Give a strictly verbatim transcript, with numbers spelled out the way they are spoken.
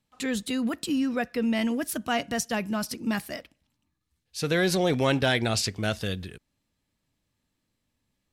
doctors do? What do you recommend? What's the best diagnostic method? So there is only one diagnostic method.